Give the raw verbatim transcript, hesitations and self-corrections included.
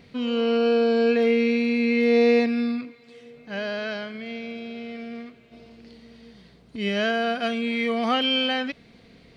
آمين. يا أيها الذين